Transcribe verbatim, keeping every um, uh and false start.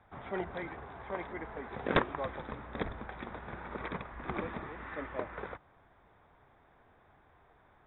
twenty p, twenty quid a piece. ten pounds.